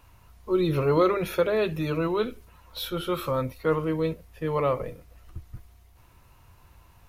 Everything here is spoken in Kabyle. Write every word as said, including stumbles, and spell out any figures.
Ur yebɣi ara unefray ad d-iɣiwel s usuffeɣ n tkarḍiwin tiwraɣin.